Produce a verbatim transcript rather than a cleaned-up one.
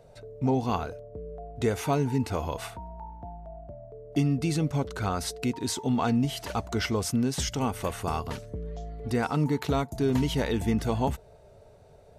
Moral: Der Fall Winterhoff. In diesem Podcast geht es um ein nicht abgeschlossenes Strafverfahren. Der Angeklagte Michael Winterhoff